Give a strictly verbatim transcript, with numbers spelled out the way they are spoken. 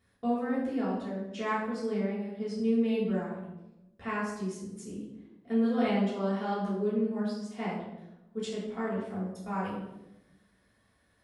Over at the altar, Jack was leering at his new-made bride, past decency, and little Angela held the wooden horse's head, which had parted from its body.